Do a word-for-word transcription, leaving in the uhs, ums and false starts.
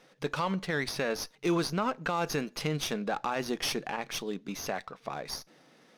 The commentary says, "It was not God's intention that Isaac should actually be sacrificed.